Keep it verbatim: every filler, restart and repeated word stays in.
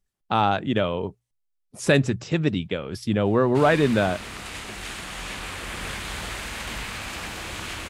uh, you know, sensitivity goes. You know, we're we're right in the